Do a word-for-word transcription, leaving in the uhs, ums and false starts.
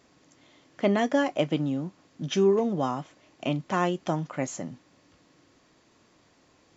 Kenanga Avenue Jurong Wharf and Tai Thong Crescent